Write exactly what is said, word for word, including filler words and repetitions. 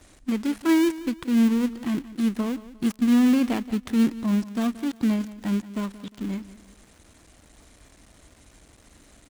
The difference between good and evil is merely that between unselfishness and selfishness.